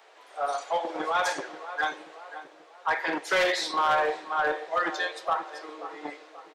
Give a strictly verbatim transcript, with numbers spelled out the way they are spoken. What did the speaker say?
uh, home New Avenue, and I can trace my, my origins back to the